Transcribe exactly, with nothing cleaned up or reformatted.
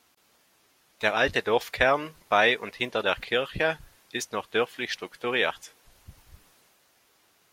Der alte Dorfkern bei und hinter der Kirche ist noch dörflich strukturiert.